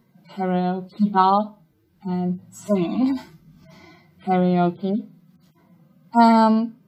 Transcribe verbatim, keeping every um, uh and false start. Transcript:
karaoke bar and sing karaoke. Um,